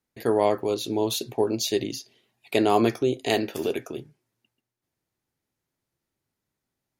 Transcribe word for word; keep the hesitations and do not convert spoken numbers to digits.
Nicaragua's most important cities, economically and politically.